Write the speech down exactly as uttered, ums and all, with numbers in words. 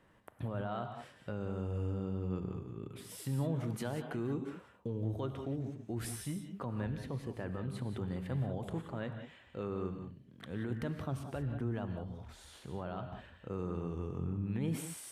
Voilà. Euh, sinon, je vous dirais que on retrouve aussi quand même sur cet album, sur Dawn F M, on retrouve quand même euh, le thème principal de la mort. Voilà. Euh, mais